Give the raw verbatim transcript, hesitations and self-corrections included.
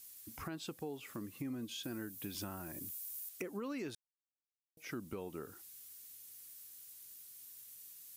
Principles from Human-Centered Design. It really is a culture builder.